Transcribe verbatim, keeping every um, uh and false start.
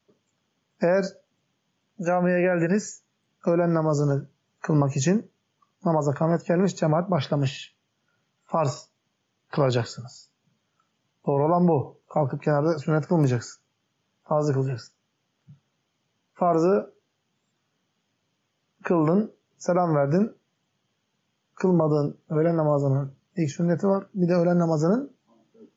Eğer camiye geldiniz, öğlen namazını kılmak için namaza kâmet gelmiş, cemaat başlamış. Farz kılacaksınız. Doğru olan bu. Kalkıp kenarda sünnet kılmayacaksın. Farzı kılacaksın. Farzı kıldın, selam verdin. Kılmadığın öğlen namazının ilk sünneti var. Bir de öğlen namazının